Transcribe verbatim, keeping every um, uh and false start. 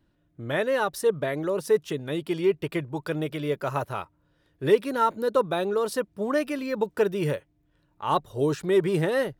मैंने आपसे बैंगलोर से चेन्नई के लिए टिकट बुक करने के लिए कहा था, लेकिन आपने तो बैंगलोर से पुणे के लिए बुक कर दी है। आप होश में भी हैं?